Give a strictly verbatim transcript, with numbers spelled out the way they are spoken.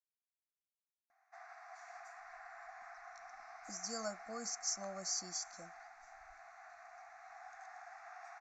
сделай поиск слова сиськи